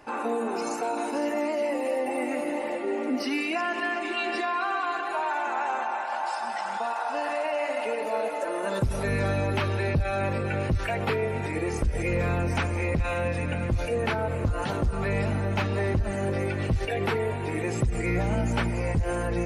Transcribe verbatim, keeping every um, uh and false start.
जिया नहीं जाता कटे तेरे सया सया तेरा नाम में कटे तेरे सया सया।